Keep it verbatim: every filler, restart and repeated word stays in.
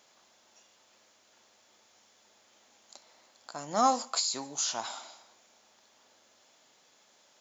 канал ксюша